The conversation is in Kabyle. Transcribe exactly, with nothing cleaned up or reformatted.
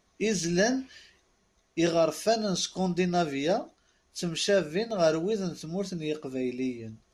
Izlan iɣerfan n Skandinavya ttemcabin ɣer wid n Tmurt n Yiqbayliyen.